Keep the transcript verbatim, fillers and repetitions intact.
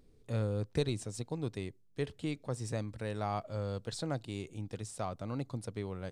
Uh, Teresa, secondo te perché quasi sempre la uh, persona che è interessata non è consapevole